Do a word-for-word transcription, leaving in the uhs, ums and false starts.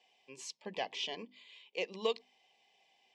production. It looked